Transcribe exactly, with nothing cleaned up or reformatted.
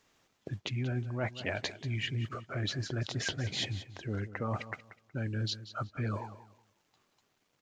The Dewan Rakyat usually proposes legislation through a draft known as a bill.